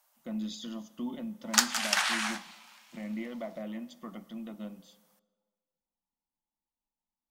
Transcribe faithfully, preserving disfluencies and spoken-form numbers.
consisted of two entrenched batteries with grenadier battalions protecting the guns.